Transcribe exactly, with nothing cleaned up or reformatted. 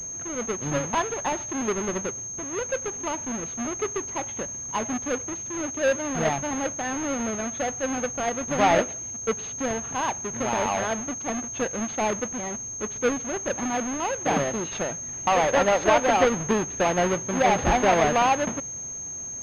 Good. So underestimate a little bit. But look at the fluffiness. Look at the texture. I can take this to a table and yeah. I tell my family and they don't show up for another five or ten right. minutes. It's still hot because wow. I have the temperature inside the pan. It stays with it. And I love that yes. feature. All right. I know lots of things beef, so I know you have some yes, things to show us. Yes, I have a lot of